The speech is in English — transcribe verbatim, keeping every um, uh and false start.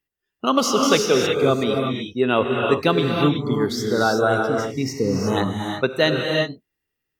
It almost looks like those gummy, you know, the gummy root beers that I like. He's, he's doing that. But then